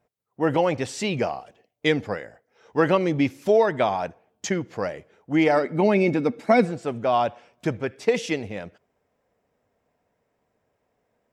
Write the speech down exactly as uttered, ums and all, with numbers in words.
We're going to see God in prayer. We're coming before God to pray. We are going into the presence of God to petition Him.